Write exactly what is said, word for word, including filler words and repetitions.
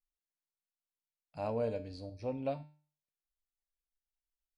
Ah ouais, la maison jaune là?